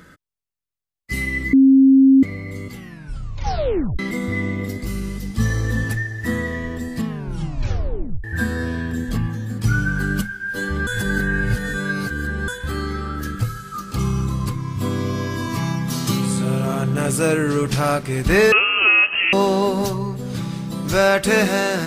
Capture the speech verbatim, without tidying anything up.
नजर उठा के देखो बैठे हैं